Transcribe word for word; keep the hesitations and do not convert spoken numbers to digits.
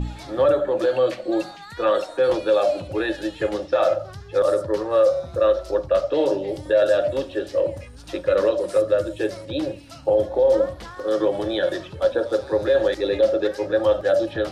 nu are o problemă cu transferul de la București, zicem, în țară, ci are o problemă transportatorul de a le aduce sau cei care au luat contract de a aduce din Hong Kong în România. Deci această problemă e legată de problema de a aduce în